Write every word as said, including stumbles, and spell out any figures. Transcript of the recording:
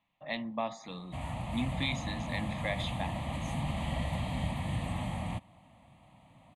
and bustle, new faces and fresh facts.